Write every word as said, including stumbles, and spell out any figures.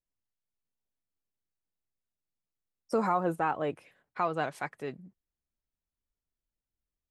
So how has that like how has that affected?